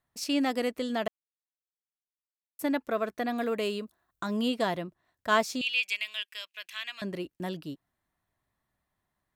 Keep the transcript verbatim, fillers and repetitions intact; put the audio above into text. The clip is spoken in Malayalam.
കാശീനഗരത്തിൽ നടക്കുന്ന വികസന പ്രവർത്തനങ്ങളുടെയും അംഗീകാരം കാശിയിലെ ജനങ്ങൾക്ക് പ്രധാനമന്ത്രി നൽകി.